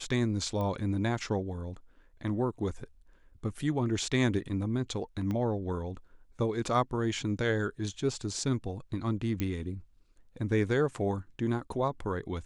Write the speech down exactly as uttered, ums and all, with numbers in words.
understand this law in the natural world and work with it, but few understand it in the mental and moral world, though its operation there is just as simple and undeviating, and they therefore do not cooperate with it.